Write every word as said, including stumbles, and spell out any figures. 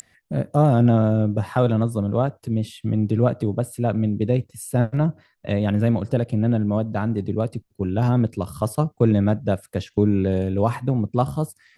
اه انا بحاول انظم الوقت، مش من دلوقتي وبس، لا من بداية السنة. آه، يعني زي ما قلت لك ان انا المواد عندي دلوقتي كلها متلخصة، كل مادة في كشكول آه، لوحده متلخص.